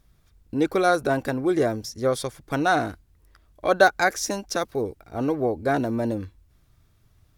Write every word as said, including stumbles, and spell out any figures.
Nicholas Duncan Williams yɛ ɔsɔfo pana a ɔda Action Chapel ano wɔ Ghana manem.